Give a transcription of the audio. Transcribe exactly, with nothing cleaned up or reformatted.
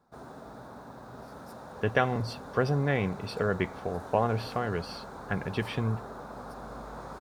The town's present name is Arabic for "Father Cyrus", an Egyptian god.